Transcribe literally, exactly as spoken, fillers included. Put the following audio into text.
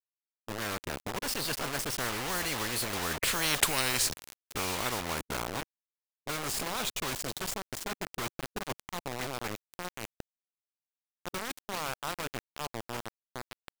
Well, okay. Well, this is just unnecessarily wordy. We're using the word tree twice, so I don't like that one. And the slash choice is just like the second choice. There's a problem we have in